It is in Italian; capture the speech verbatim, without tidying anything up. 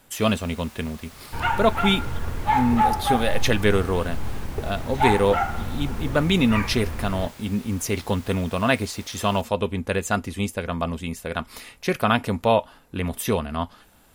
sono i contenuti. Però qui mh, c'è il vero errore, eh, ovvero i, i bambini non cercano in, in sé il contenuto, non è che se ci sono foto più interessanti su Instagram vanno su Instagram, cercano anche un po' l'emozione, no?